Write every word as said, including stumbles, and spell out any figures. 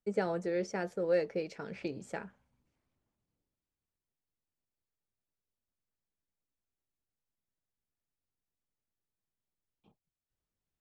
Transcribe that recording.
你讲，我觉得下次我也可以尝试一下。